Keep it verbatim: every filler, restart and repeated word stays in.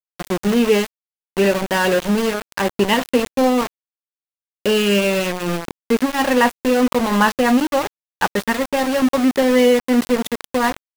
sus ligues, yo le contaba los míos. Al final se hizo, eh, se hizo una relación como más de amigos, a pesar de que había un poquito de tensión sexual,